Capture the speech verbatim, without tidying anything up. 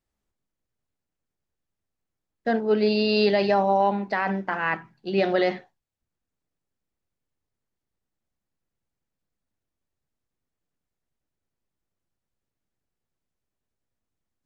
ชลบุรีระยองจันทร์ตราดเรียงไปเลย